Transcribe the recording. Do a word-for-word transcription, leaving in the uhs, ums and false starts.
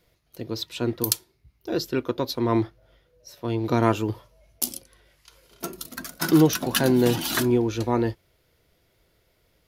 tego sprzętu. To jest tylko to, co mam w swoim garażu. Nóż kuchenny, nieużywany.